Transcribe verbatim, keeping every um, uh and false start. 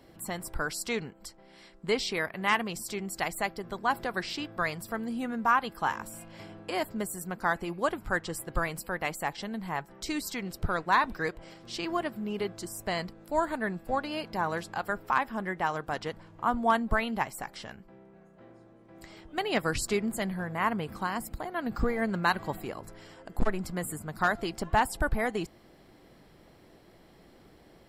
cents per student. This year, anatomy students dissected the leftover sheep brains from the human body class. If Missus McCarthy would have purchased the brains for dissection and have two students per lab group, she would have needed to spend four hundred forty-eight dollars of her five hundred dollar budget on one brain dissection. Many of her students in her anatomy class plan on a career in the medical field. According to Missus McCarthy, to best prepare these